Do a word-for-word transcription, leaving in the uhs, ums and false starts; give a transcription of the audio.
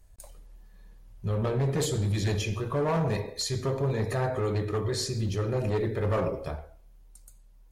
Normalmente suddivisa in cinque colonne, si propone il calcolo dei progressivi giornalieri per valuta.